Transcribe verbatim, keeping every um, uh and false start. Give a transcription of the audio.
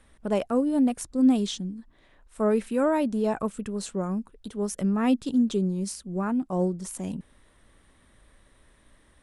but I owe you an explanation, for if your idea of it was wrong, it was a mighty ingenious one all the same.